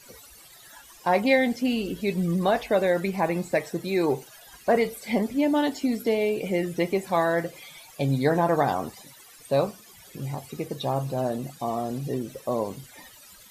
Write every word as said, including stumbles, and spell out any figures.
I guarantee he'd much rather be having sex with you, but it's ten p.m. on a Tuesday, his dick is hard, and you're not around. So he has to get the job done on his own.